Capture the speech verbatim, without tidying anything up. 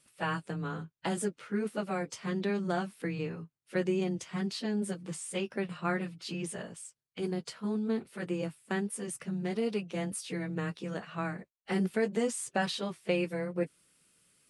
Fatima, as a proof of our tender love for you, for the intentions of the Sacred Heart of Jesus, in atonement for the offenses committed against your Immaculate Heart, and for this special favor which